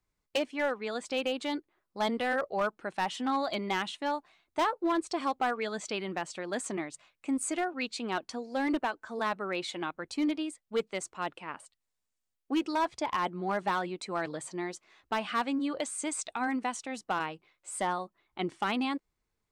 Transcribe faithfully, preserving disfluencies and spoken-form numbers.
If you're a real estate agent, lender, or professional in Nashville that wants to help our real estate investor listeners, consider reaching out to learn about collaboration opportunities with this podcast. We'd love to add more value to our listeners by having you assist our investors buy, sell, and finance